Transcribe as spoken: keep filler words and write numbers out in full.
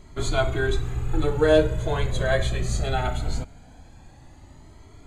receptors, and the red points are actually synapses.